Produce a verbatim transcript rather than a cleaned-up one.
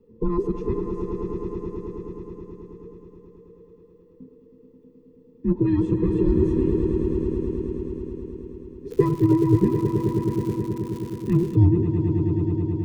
Eu conheço você assim. Espero que você não me